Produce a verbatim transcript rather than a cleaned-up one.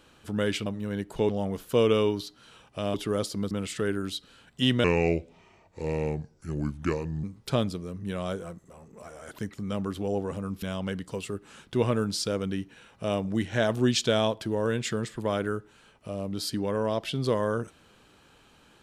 information, you know, any quote along with photos, uh, to our estimate administrators' email. Um, you know, we've gotten tons of them. You know, I, I, I think the number is well over one hundred now, maybe closer to one hundred seventy. Um, we have reached out to our insurance provider um, to see what our options are.